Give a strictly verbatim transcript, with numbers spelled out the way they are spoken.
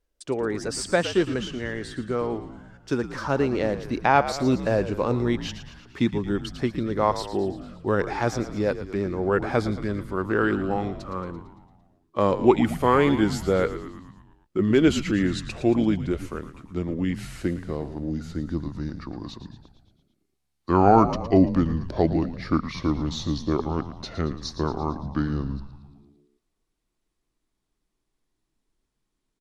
stories, especially of missionaries who go to the cutting edge, the absolute edge of unreached people groups, taking the gospel where it hasn't yet been, or where it hasn't been for a very long time. Uh, what you find is that the ministry is totally different than we think of when we think of evangelism. There aren't open public church services, there aren't tents, there aren't bands.